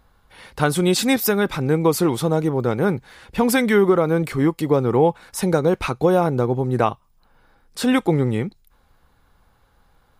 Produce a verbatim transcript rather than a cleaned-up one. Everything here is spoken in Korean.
단순히 신입생을 받는 것을 우선하기보다는 평생 교육을 하는 교육기관으로 생각을 바꿔야 한다고 봅니다. 칠육공육 님.